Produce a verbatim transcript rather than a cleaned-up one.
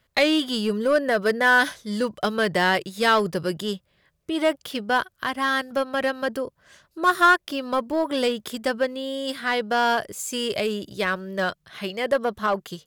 ꯑꯩꯒꯤ ꯌꯨꯝꯂꯣꯟꯅꯕꯅ ꯂꯨꯞ ꯑꯃꯗ ꯌꯥꯎꯗꯕꯒꯤ ꯄꯤꯔꯛꯈꯤꯕ ꯑꯔꯥꯟꯕ ꯃꯔꯝ ꯑꯗꯨ ꯃꯍꯥꯛꯀꯤ ꯃꯕꯣꯛ ꯂꯩꯈꯤꯗꯕꯅꯤ ꯍꯥꯏꯕꯁꯤ ꯑꯩ ꯌꯥꯝꯅ ꯍꯩꯅꯗꯕ ꯐꯥꯎꯈꯤ꯫